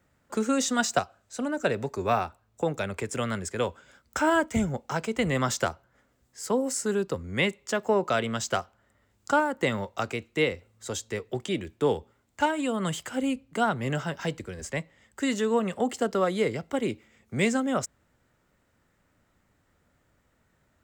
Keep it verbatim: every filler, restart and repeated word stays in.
工夫しました。その中で僕は今回の結論なんですけど、カーテンを開けて寝ました。そうするとめっちゃ効果ありました。カーテンを開けて、そして起きると太陽の光が目に入ってくるんですね。くじじゅうごふんに起きたとはいえ、やっぱり目覚めは